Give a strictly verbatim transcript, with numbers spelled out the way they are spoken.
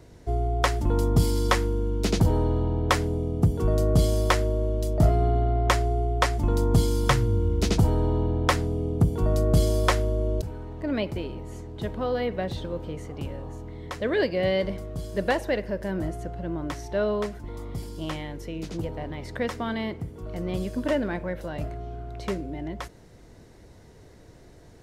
Make these Chipotle vegetable quesadillas. They're really good. The best way to cook them is to put them on the stove, and so you can get that nice crisp on it, and then you can put it in the microwave for like two minutes.